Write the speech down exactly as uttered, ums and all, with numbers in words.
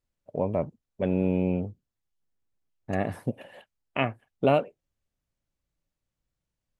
ว่าแบบมันฮะอ่ะแล้ว